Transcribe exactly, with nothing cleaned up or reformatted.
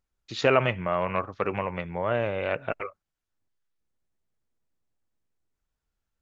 Si sea la misma o nos referimos a lo mismo, ¿eh? A- a-